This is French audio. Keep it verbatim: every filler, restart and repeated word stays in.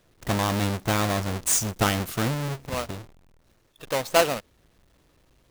comme en même temps dans un petit time frame. Ouais. C'était ton stage en